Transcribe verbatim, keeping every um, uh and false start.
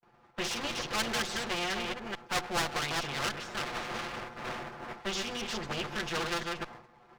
Does she need to understand how collaboration works? Does she need to wait for JoJo's